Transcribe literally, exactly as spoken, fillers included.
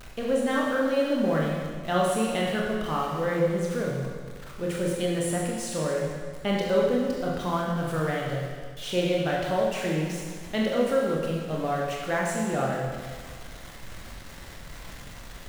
It was now early in the morning. Elsie and her papa were in his room, which was in the second story, and opened upon a veranda, shaded by tall trees and overlooking a large grassy yard.